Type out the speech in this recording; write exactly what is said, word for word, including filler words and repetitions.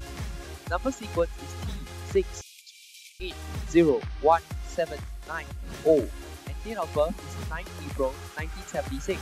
Number sequence is T six eight zero one seven nine zero and date of birth is ninth April nineteen seventy-six.